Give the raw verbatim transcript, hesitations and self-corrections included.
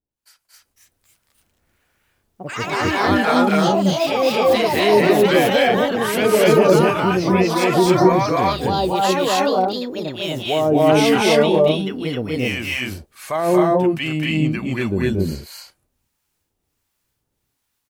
Is found to be the wilderness.